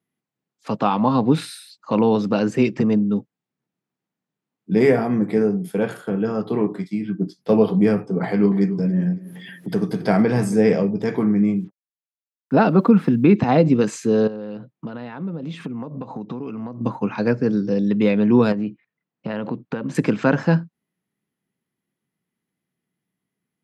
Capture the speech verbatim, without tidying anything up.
فطعمها بص خلاص بقى زهقت منه. ليه يا عم كده؟ الفراخ لها طرق كتير بتطبخ بيها، بتبقى حلوة جدا يعني. انت كنت بتعملها ازاي او بتاكل منين؟ لا باكل في البيت عادي، بس آه، ما انا يا عم ماليش في المطبخ وطرق المطبخ والحاجات ال- اللي بيعملوها دي. يعني كنت امسك الفرخة